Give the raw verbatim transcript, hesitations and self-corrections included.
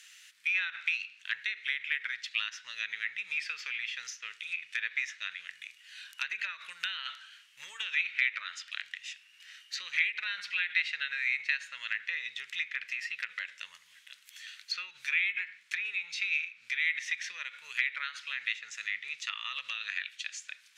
PRP అంటే platelet rich plasma కానివ్వండి, మీసో solutions తోటి థెరపీస్ కానివ్వండి. అది కాకుండా మూడోది hair transplantation. So hair transplantation అనేది ఏం చేస్తామనంటే జుట్లు ఇక్కడ తీసి ఇక్కడ పెడతాం అనమాట. సో గ్రేడ్ త్రీ నుంచి గ్రేడ్ సిక్స్ వరకు హెయిర్ ట్రాన్స్ప్లాంటేషన్స్ అనేటివి చాలా బాగా హెల్ప్ చేస్తాయి.